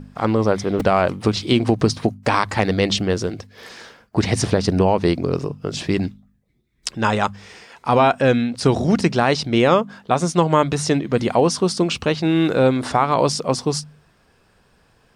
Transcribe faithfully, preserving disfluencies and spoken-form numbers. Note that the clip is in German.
anderes, als wenn du da wirklich irgendwo bist, wo gar keine Menschen mehr sind. Gut, hättest du vielleicht in Norwegen oder so, in Schweden. Naja, aber ähm, zur Route gleich mehr. Lass uns noch mal ein bisschen über die Ausrüstung sprechen. Ähm, Fahrerausrüstung